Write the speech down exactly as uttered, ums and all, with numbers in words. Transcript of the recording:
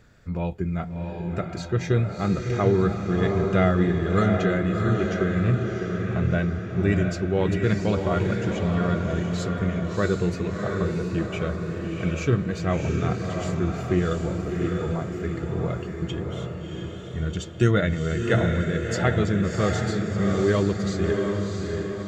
involved in that that discussion, and the power of creating a diary of your own journey through your training, and then leading towards being a qualified electrician in your own right. It's something incredible to look back on in the future, and you shouldn't miss out on that just through the fear of what other people might think of the work you produce. You know, just do it anyway, get on with it, tag us in the posts, you know, we all love to see it.